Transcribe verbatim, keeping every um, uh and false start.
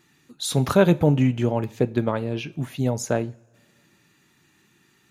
sont très répandues durant les fêtes de mariage ou fiançailles.